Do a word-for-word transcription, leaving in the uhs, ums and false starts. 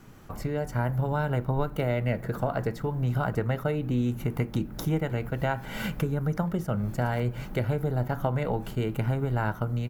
เชื่อฉันเพราะว่าอะไรเพราะว่าแกเนี่ยคือเขาอาจจะช่วงนี้เขาอาจจะไม่ค่อยดีเศรษฐกิจเครียดอะไรก็ได้แกยังไม่ต้องไปสนใจแกให้เวลาถ้าเขาไม่โอเคแกให้เวลาเขานิด